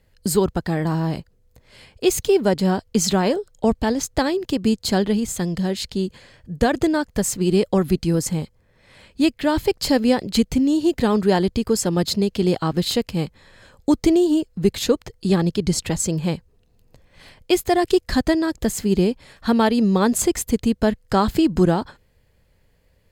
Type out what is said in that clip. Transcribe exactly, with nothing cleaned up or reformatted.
जोर पकड़ रहा है। इसकी वजह इजराइल और पैलेस्टाइन के बीच चल रही संघर्ष की दर्दनाक तस्वीरें और वीडियोस हैं। ये ग्राफिक छवियां जितनी ही ग्राउंड रियलिटी को समझने के लिए आवश्यक हैं, उतनी ही विक्षुब्ध यानी कि डिस्ट्रेसिंग हैं। इस तरह की खतरनाक तस्वीरें हमारी मानसिक स्थिति पर काफ़ी बुरा